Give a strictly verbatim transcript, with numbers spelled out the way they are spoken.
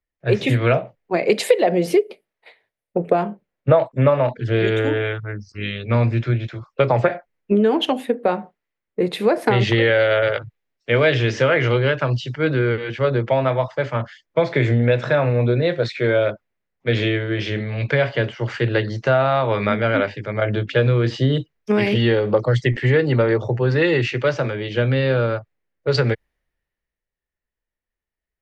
à Et ce tu niveau-là. ouais, et tu fais de la musique ou pas? Non, non, non, Du tout? je j'ai non, du tout, du tout. Toi, t'en fais? Non, j'en fais pas. Et tu vois, c'est Mais un j'ai, truc. euh, mais ouais, je- c'est vrai que je regrette un petit peu de, tu vois, de pas en avoir fait. Enfin, je pense que je m'y mettrai à un moment donné parce que euh, mais j'ai, j'ai mon père qui a toujours fait de la guitare, euh, ma mère, elle Mhm. a fait pas mal de piano aussi. Et Ouais. puis, euh, bah, quand j'étais plus jeune, il m'avait proposé et je sais pas, ça m'avait jamais, euh, ça m'avait